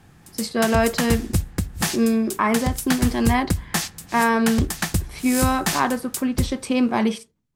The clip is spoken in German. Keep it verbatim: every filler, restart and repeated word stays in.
sich da Leute mh, einsetzen im Internet ähm, für gerade so politische Themen, weil ich